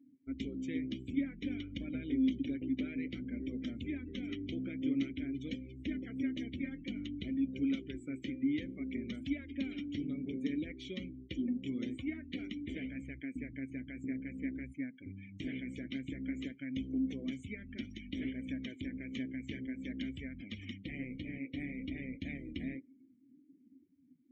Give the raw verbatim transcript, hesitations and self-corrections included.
Atoche, siaka, palale mtuga kibare akatoka. Siaka, oka kiona kanjo, siaka, siaka, siaka. Alikula pesa C D F akenda. Siaka, tunangoje election, tumtoe. Siaka, siaka, siaka, siaka, siaka, siaka, siaka, siaka. Siaka, siaka, siaka, siaka, ni kumtoa siaka. Siaka, siaka, siaka, siaka, siaka, siaka, siaka. Hey, hey, hey, hey, hey, hey.